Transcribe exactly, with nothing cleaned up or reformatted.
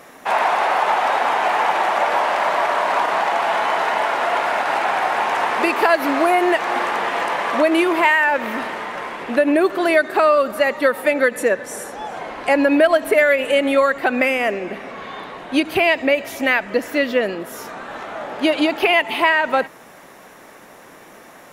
Because when, when you have the nuclear codes at your fingertips and the military in your command, you can't make snap decisions. You, you can't have a